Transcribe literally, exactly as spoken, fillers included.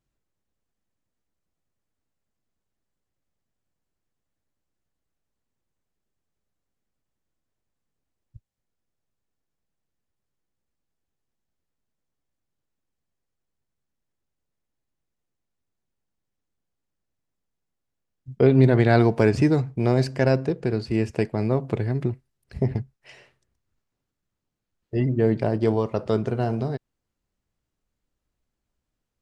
Pues mira, mira, algo parecido. No es karate, pero sí es taekwondo, por ejemplo. Sí, yo ya llevo rato entrenando.